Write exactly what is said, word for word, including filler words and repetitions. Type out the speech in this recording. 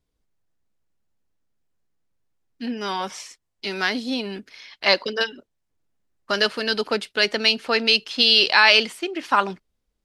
Nossa, imagino. É, quando eu, quando eu fui no do Coldplay também foi meio que. Ah, eles sempre falam